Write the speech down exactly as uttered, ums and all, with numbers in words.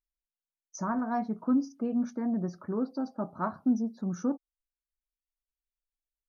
Zahlreiche Kunstgegenstände des Klosters verbrachten sie zum Schutz